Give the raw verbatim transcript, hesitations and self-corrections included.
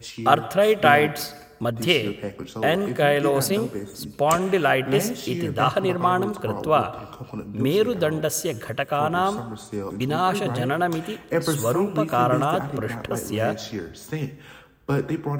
अर्थ्रैटैड्स् मध्ये एन्कैलोसिंग स्पॉन्डिलाइटिस इति दाहनिर्माणं कृत्वा मेरुदण्डस्य घटकानां विनाशजननमिति स्वरूपकारणात् पृष्ठस्य